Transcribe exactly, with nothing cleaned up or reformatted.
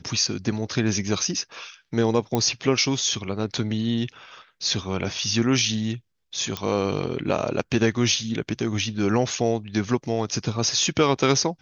puisse démontrer les exercices, mais on apprend aussi plein de choses sur l'anatomie, sur euh, la physiologie, sur euh, la, la pédagogie, la pédagogie de l'enfant, du développement, et cetera. C'est super intéressant.